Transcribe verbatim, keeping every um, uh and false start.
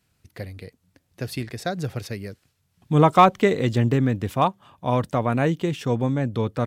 करेंगे। तफसील के साथ जफर सैयद। मुलाकात के एजेंडे में दिफा और तवानाई के शोबों में दो तरफा